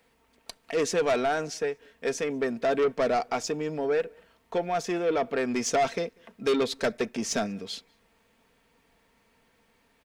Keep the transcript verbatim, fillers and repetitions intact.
ese balance, ese inventario para asimismo ver cómo ha sido el aprendizaje de los catequizandos.